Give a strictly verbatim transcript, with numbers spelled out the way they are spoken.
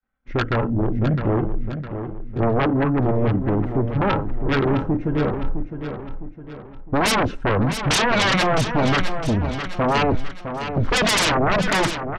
check out what we built, or what we're going to build for tomorrow. Hey, let's go check it out. Let's go check it out. Let's go check it out. Well, that was fun. Now I want to go next to you. So, I'm probably going to